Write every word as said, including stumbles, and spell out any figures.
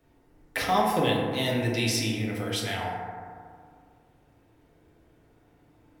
confident in the D C universe now.